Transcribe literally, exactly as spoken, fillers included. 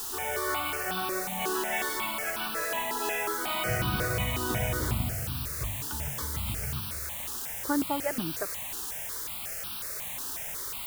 官方一名十。